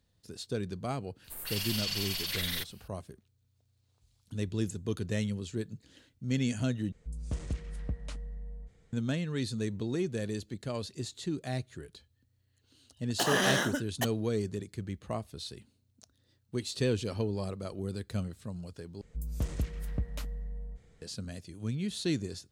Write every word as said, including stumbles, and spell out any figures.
that study the Bible, they do not believe that Daniel is a prophet. And they believe the book of Daniel was written many hundred. And the main reason they believe that is because it's too accurate. And it's so accurate, there's no way that it could be prophecy, which tells you a whole lot about where they're coming from, what they believe. Yes, Matthew, when you see this,